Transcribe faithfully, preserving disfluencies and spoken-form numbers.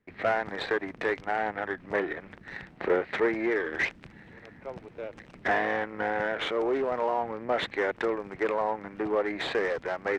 He finally said he'd take nine hundred million for three years. With that. And uh, so we went along with Muskie. I told him to get along and do what he said. I made